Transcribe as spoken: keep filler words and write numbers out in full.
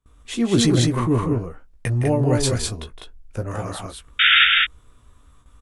She was, she was even crueler and more, more resolute than her husband.